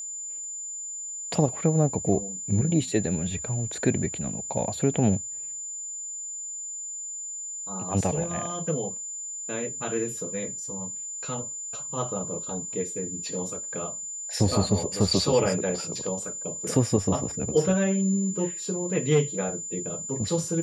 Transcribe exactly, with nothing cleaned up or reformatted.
ただこれをなんかこう、無理してでも時間を作るべきなのか、それとも、ああ、なんだそれろうね。は、でも、だいあれですよね。その、か、かパートナーとの関係性に時間を割くか、そうそうそうそあの、うそうそうそうそう、将来に対してそういうこと。時間を割くかっていうのは、そうそうそうそう、まあ、おそういうこと。互いにどっちもで利益があるっていうか、どっちをする